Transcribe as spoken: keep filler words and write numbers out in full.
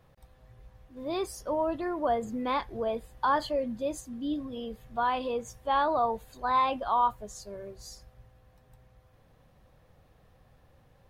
This order was met with utter disbelief by his fellow flag officers.